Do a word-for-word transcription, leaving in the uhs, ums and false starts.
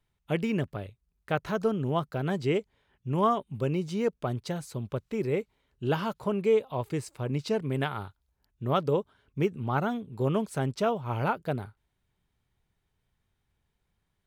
ᱟᱹᱰᱤ ᱱᱟᱯᱟᱭ ! ᱠᱟᱛᱷᱟ ᱫᱚ ᱱᱚᱶᱟ ᱠᱟᱱᱟ ᱡᱮ, ᱱᱚᱶᱟ ᱵᱟᱹᱱᱤᱡᱤᱭᱟᱹ ᱯᱟᱧᱪᱟ ᱥᱚᱢᱯᱚᱛᱛᱤ ᱨᱮ ᱞᱟᱦᱟ ᱠᱷᱚᱱ ᱜᱮ ᱚᱯᱷᱤᱥ ᱯᱷᱟᱨᱱᱤᱪᱟᱨ ᱢᱮᱱᱟᱜᱼᱟ ᱾ ᱱᱚᱶᱟ ᱫᱚ ᱢᱤᱫ ᱢᱟᱨᱟᱝ ᱜᱚᱱᱚᱝ ᱥᱟᱧᱪᱟᱣ ᱦᱟᱦᱟᱲᱟᱜ ᱠᱟᱱᱟ ᱾